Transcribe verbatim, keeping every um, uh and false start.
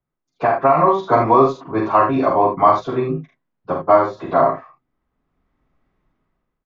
Capranos conversed with Hardy about mastering the bass guitar.